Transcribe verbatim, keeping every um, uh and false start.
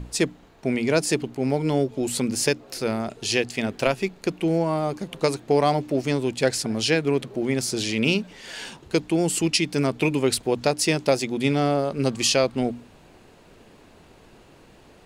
По миграция е подпомогнал около осемдесет а, жертви на трафик, като, а, както казах по-рано, половината от тях са мъже, другата половина са жени, като случаите на трудова експлоатация тази година надвишават много